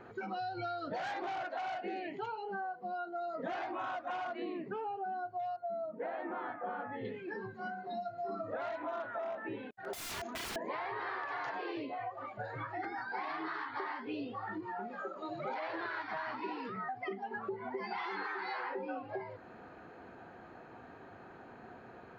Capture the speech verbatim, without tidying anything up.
बोलो जय माता दी, सारा बोलो जय माता दी, सारा बोलो जय माता दी, बोलो जय माता दी, जय माता दी, जय माता दी, जय माता दी, जय माता दी।